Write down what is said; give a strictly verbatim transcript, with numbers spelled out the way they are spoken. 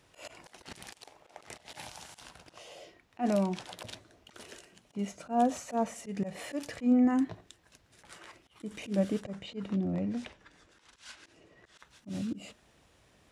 Alors, des strass, ça c'est de la feutrine. Et puis bah, des papiers de Noël. Voilà,